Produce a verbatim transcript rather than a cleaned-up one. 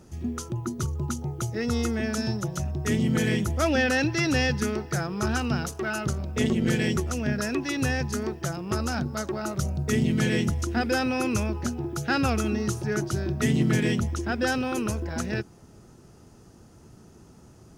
enyi mere enyi enyi mere enyi o nwere ndị na-eje ụka ma ha na-akpa arụ enyi mere enyi o nwere ndị na-eje ụka ma na-akpakwa arụ enyi mere enyi ha bịa n'ụlọ ụka ha nọrọ n'isi oche enyi mere enyi ha bịa n'ụlọ ụka ha